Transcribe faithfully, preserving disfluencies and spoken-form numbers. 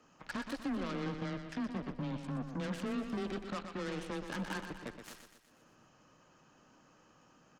Practicing lawyers are two designations, notaries, legal procurations, and advocates.